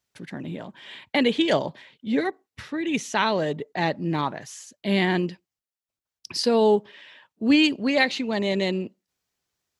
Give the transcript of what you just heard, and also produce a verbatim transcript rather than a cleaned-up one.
for turn to heel. And to heel, you're pretty solid at novice. And so we we actually went in and